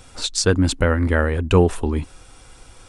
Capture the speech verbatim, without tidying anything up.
said Miss Berengaria dolefully.